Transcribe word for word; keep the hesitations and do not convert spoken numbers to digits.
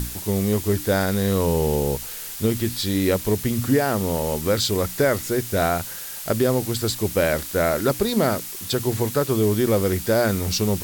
con un mio coetaneo, noi che ci appropinquiamo verso la terza età, abbiamo questa scoperta. La prima ci ha confortato, devo dire la verità, non sono